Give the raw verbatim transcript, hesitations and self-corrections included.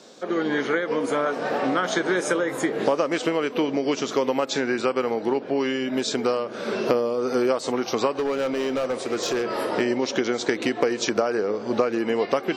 Zadovoljni žrebom za naše dve selekcije. Pa da, mi smo imali tu mogućnost kao domaćini da izaberemo grupu i mislim da uh, ja sam lično zadovoljan i nadam se da će i muška i ženska ekipa ići dalje u dalji nivo takmičenja.